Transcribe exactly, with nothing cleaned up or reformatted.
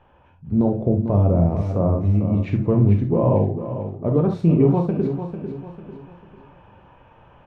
não comparar, sabe? E tipo, é muito igual. Agora sim, eu vou até.